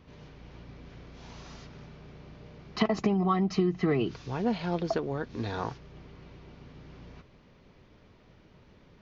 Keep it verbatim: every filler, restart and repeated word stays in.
Testing one, two, three. Why the hell does it work now?